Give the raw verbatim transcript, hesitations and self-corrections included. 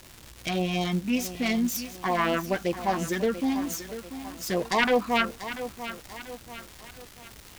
And these pins are what they call zither pins. So auto harp